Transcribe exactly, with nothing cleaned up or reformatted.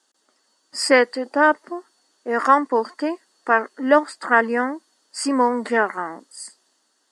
Cette étape est remportée par l'Australien Simon Gerrans.